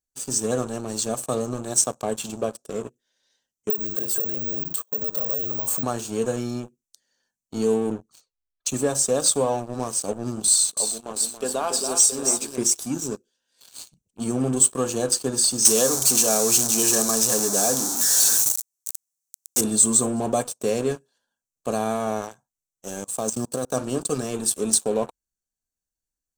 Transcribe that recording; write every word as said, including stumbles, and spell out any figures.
fizeram, né? Mas já falando nessa parte de bactéria, eu me impressionei muito quando eu trabalhei numa fumageira e, e eu tive acesso a algumas, alguns, algumas pedaços assim, né, de pesquisa. E um dos projetos que eles fizeram, que já hoje em dia já é mais realidade, eles usam uma bactéria para é, fazer um tratamento, né? Eles, eles colocam